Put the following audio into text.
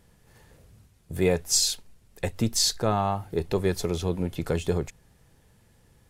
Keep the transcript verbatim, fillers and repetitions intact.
věc etická, je to věc rozhodnutí každého člověka.